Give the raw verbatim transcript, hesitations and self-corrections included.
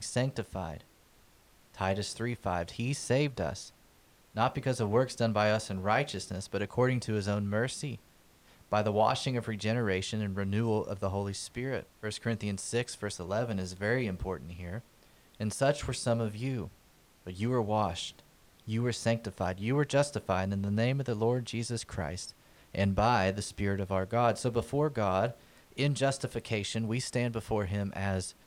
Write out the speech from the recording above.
sanctified. Titus three five, he saved us, not because of works done by us in righteousness, but according to his own mercy, by the washing of regeneration and renewal of the Holy Spirit. First Corinthians six verse eleven is very important here. And such were some of you, but you were washed, you were sanctified, you were justified in the name of the Lord Jesus Christ, and by the Spirit of our God. So before God, in justification, we stand before him as